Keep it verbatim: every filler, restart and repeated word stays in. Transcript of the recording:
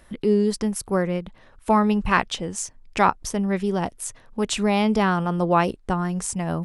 oozed and squirted, forming patches, drops and rivulets, which ran down on the white, thawing snow.